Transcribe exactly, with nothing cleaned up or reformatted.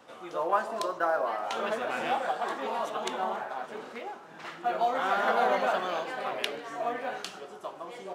有彎燒到大話。嗰陣時買咩？係 orange。看到了嗎？上面了。有這種東西。